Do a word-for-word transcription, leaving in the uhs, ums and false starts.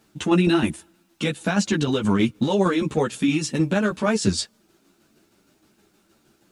twenty-ninth. Get faster delivery, lower import fees, and better prices.